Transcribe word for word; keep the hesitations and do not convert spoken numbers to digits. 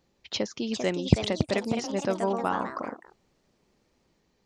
v českých zemích před první světovou válkou.